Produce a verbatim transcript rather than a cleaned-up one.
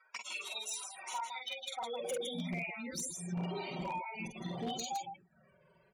five hundred twenty-three grams.